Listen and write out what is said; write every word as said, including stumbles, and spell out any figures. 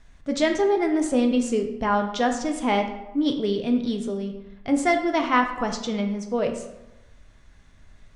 The gentleman in the sandy suit bowed just his head, neatly and easily, and said with a half-question in his voice,